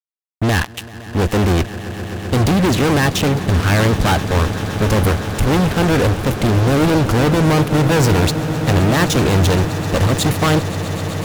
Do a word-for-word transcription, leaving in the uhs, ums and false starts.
Match with Indeed. Indeed is your matching and hiring platform with over three hundred fifty million global monthly visitors and a matching engine that helps you find